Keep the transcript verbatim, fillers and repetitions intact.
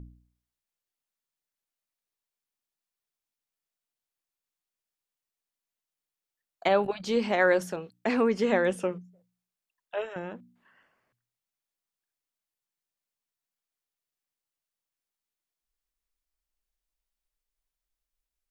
É o Woody Harrelson. É o Woody Harrelson. Aham.